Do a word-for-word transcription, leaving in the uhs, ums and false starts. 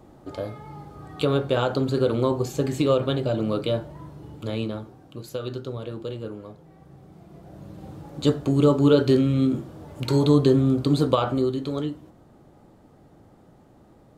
क्या मैं प्यार तुमसे करूँगा, गुस्सा किसी और पर निकालूंगा क्या? नहीं ना, गुस्सा भी तो तुम्हारे ऊपर ही करूँगा। जब पूरा पूरा दिन, दो दो दिन तुमसे बात नहीं होती, तुम्हारी